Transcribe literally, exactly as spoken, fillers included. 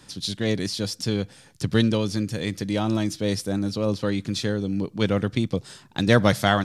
which is great. It's just to to bring those into into the online space then as well, as where you can share them w- with other people. And they're by far